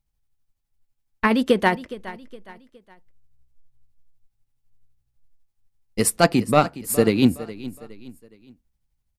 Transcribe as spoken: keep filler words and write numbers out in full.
Ariketak. Ez dakit ba zer egin.